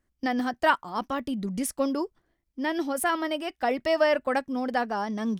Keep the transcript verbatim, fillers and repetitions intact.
ನನ್ ಹತ್ರ ಆ ಪಾಟಿ ದುಡ್ಡಿಸ್ಕೊಂಡು ನನ್ ಹೊಸ ಮನೆಗೆ ಕಳಪೆ ವೈರ್ ಕೊಡಕ್ ನೋಡ್ದಾಗ ನಂಗ್